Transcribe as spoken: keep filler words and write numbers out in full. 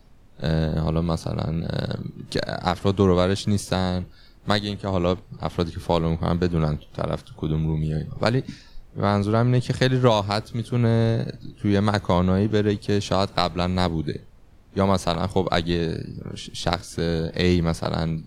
حالا مثلا که افراد دور و برش نیستن، مگه اینکه حالا افرادی که فالو میکنن بدونن تو طرف تو کدوم رو میای. ولی منظورم اینه که خیلی راحت میتونه توی مکانایی بره که شاید قبلا نبوده. یا مثلا خب اگه شخص A مثلا